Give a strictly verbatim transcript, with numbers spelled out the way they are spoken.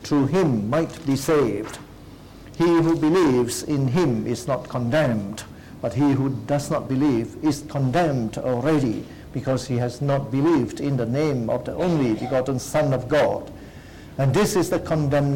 through him might be saved. He who believes in him is not condemned, but he who does not believe is condemned already, because he has not believed in the name of the only begotten Son of God. And this is the condemnation